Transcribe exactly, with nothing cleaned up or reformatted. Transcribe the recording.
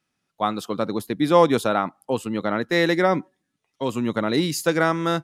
quando ascoltate questo episodio sarà o sul mio canale Telegram o sul mio canale Instagram